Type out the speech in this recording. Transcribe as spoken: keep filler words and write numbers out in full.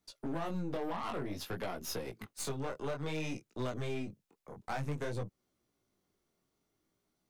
run the lotteries, for God's sake. So let let me let me. I think there's a